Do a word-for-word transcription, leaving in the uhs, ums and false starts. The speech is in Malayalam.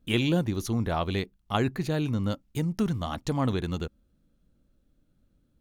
എല്ലാ ദിവസവും രാവിലെ അഴുക്കുചാലിൽ നിന്ന് എന്തൊരു നാറ്റമാണ് വരുന്നത്.